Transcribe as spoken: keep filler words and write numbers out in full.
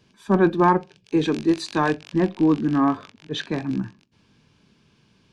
Foar it doarp is op dit stuit net goed genôch beskerme.